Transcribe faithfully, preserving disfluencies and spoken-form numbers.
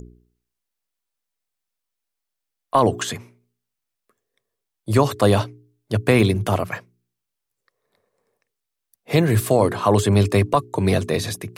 Aluksi. Johtaja ja peilin tarve. Henry Ford halusi miltei pakkomielteisesti